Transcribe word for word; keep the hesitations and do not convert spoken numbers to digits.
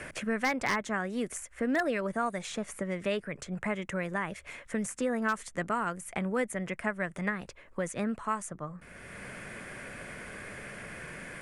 to prevent agile youths, familiar with all the shifts of a vagrant and predatory life, from stealing off to the bogs and woods under cover of the night was impossible.